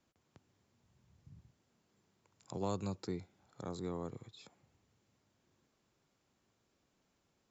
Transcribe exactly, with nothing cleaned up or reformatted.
ладно ты разговаривать